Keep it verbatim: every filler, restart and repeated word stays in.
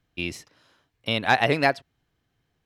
And I I think that's